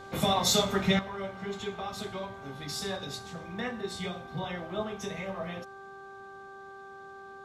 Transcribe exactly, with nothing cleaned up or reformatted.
The final song for Cameroon, Christian Basagok, as we said, this tremendous young player, Wilmington Hammerheads.